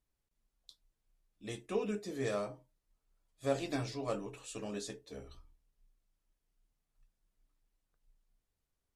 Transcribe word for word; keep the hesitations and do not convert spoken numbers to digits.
Les taux de T V A varient d'un jour à l'autre selon les secteurs.